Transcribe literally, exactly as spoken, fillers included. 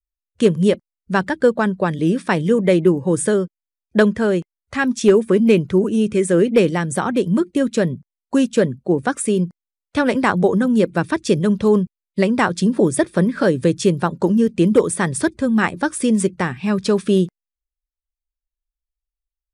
kiểm nghiệm và các cơ quan quản lý phải lưu đầy đủ hồ sơ, đồng thời tham chiếu với nền thú y thế giới để làm rõ định mức tiêu chuẩn, quy chuẩn của vaccine. Theo lãnh đạo Bộ Nông nghiệp và Phát triển Nông thôn, lãnh đạo chính phủ rất phấn khởi về triển vọng cũng như tiến độ sản xuất thương mại vaccine dịch tả heo châu Phi.